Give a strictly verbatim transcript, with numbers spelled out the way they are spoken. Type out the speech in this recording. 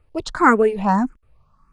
Which car will you have?